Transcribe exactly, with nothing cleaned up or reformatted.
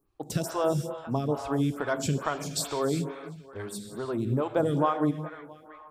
Tesla Model three production crunch story. There's really no better long read